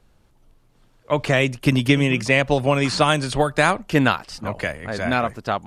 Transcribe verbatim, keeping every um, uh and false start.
Okay, can you give me an example of one of these signs that's worked out? Cannot. No. Okay, exactly. Not off the top of